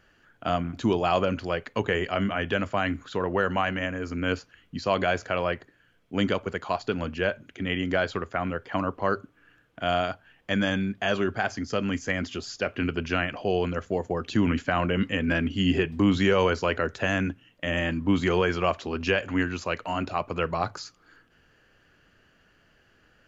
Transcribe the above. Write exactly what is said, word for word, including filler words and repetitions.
um, to allow them to like, okay, I'm identifying sort of where my man is in this. You saw guys kind of like link up with Acosta and Lletget. Canadian guys sort of found their counterpart. Uh, and then as we were passing, suddenly Sands just stepped into the giant hole in their four four two and we found him. And then he hit Buzio as like our ten and Buzio lays it off to Lletget and we were just like on top of their box.